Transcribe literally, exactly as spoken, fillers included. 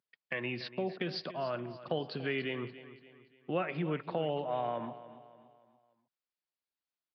and he's focused on cultivating what he would call um,